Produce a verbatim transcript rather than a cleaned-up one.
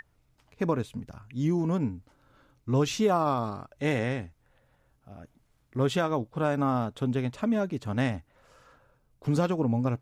해버렸습니다. 이유는 러시아에 러시아가 우크라이나 전쟁에 참여하기 전에 군사적으로 뭔가를